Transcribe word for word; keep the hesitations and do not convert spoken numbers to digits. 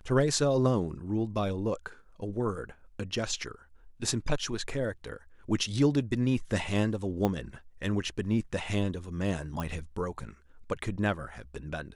Teresa alone ruled by a look, a word, a gesture, this impetuous character, which yielded beneath the hand of a woman, and which beneath the hand of a man might have broken, but could never have been bended.